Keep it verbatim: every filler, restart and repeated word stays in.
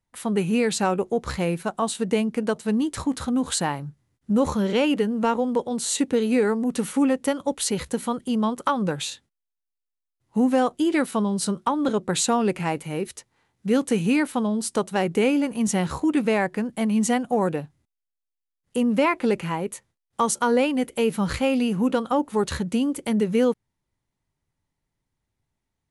van de Heer zouden opgeven als we denken dat we niet goed genoeg zijn. Nog een reden waarom we ons superieur moeten voelen ten opzichte van iemand anders. Hoewel ieder van ons een andere persoonlijkheid heeft, wil de Heer van ons dat wij delen in zijn goede werken en in zijn orde. In werkelijkheid, als alleen het evangelie hoe dan ook wordt gediend en de wil